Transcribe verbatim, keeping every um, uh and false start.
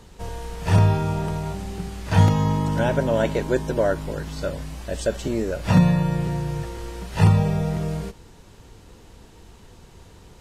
I happen to like it with the bar chord, so that's up to you though.